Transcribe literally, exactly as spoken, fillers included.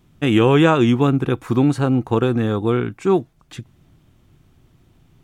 여야 의원들의 부동산 거래 내역을 쭉